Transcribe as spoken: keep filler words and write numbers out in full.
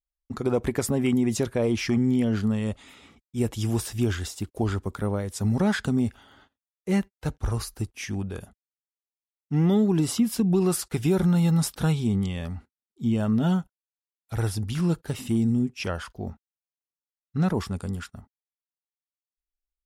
когда прикосновение ветерка еще нежное, и от его свежести кожа покрывается мурашками, это просто чудо. Но у лисицы было скверное настроение, и она разбила кофейную чашку. Нарочно, конечно.